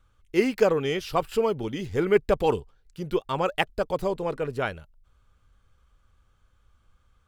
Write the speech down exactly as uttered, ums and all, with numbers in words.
এই কারণে সবসময় বলি হেলমেটটা পরো, কিন্তু আমার একটা কথাও তোমার কানে যায় না।